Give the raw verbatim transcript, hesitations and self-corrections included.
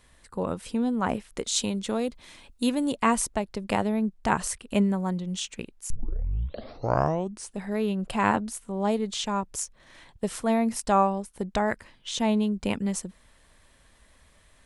of human life that she enjoyed even the aspect of gathering dusk in the London streets. Crowds, the hurrying cabs, the lighted shops, the flaring stalls, the dark, shining dampness of